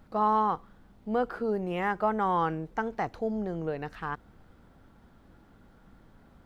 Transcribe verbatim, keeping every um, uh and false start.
ก็เมื่อคืนนี้ก็นอนตั้งแต่ทุ่มหนึ่งเลยนะคะ